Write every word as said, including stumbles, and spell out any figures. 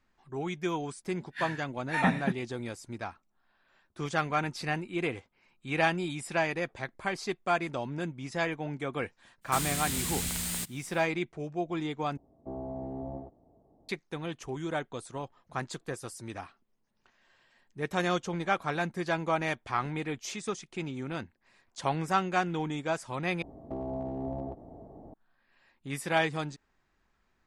로이드 오스틴 국방장관을 만날 예정이었습니다. 두 장관은 지난 일 일 이란이 이스라엘에 백팔십 발이 넘는 미사일 공격을 감행한 이후 이스라엘이 보복을 예고한 등을 조율할 것으로 관측됐었습니다. 네타냐후 총리가 갈란트 장관의 방미를 취소시킨 이유는 정상 간 논의가 선행해 이스라엘 현지